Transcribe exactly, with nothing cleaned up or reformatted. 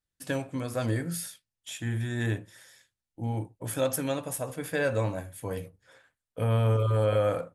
Tenho com meus amigos. Tive. O, o final de semana passado foi feriadão, né? Foi. Ah,